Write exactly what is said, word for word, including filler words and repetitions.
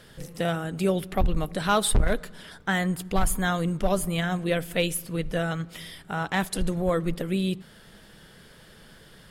The, the old problem of the housework, and plus now in Bosnia we are faced with, um, uh, after the war, with the re-